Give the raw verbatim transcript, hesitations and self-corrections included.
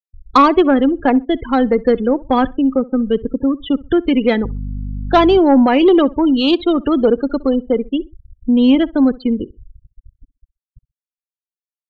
ఆదివారం concert hall దగ్గరలో parking కోసం వెతుకుతూ చుట్టూ తిరిగాను. కానీ ఓ మైలులోపు ఏ చోటు దొరకకపోయేసరికి నీరసం వచ్చింది.